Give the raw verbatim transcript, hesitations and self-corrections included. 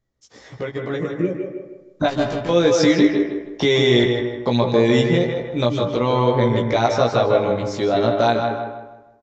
Porque, por ejemplo, ah, yo te puedo decir que, como te dije, nosotros en mi casa, o sea, bueno, mi ciudad natal,